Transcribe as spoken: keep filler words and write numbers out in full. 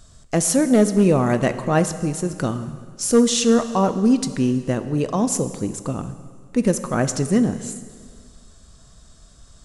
As certain as we are that Christ pleases God, so sure ought we to be that we also please God, because Christ is in us.